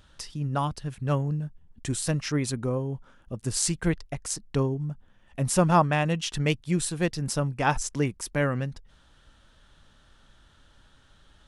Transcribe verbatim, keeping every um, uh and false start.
he not have known, two centuries ago, of the secret exit dome, and somehow managed to make use of it in some ghastly experiment?